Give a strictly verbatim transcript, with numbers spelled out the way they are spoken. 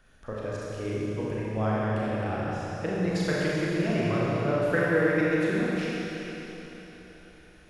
protested Katie, opening wide her candid eyes. "I didn't expect you to give me any money. I'm afraid we're gonna get too much."